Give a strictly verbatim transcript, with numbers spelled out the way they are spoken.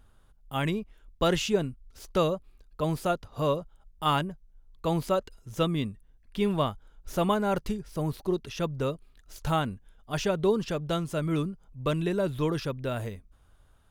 आणि पर्शियन स्त कंसात ह आन कंसात जमीन किंवा समानार्थी संस्कृत शब्द स्थान अशा दोन शब्दांचा मिळून बनलेला जोडशब्द आहे.